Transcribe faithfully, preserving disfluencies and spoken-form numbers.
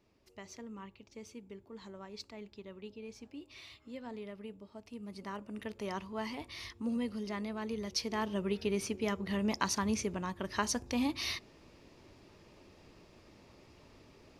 Special market जैसी बिल्कुल हलवाई स्टाइल की रबड़ी की रेसिपी। ये वाली रबड़ी बहुत ही मज़ेदार बनकर तैयार हुआ है। मुंह में घुल जाने वाली लच्छेदार रबड़ी की रेसिपी आप घर में आसानी से बनाकर खा सकते हैं।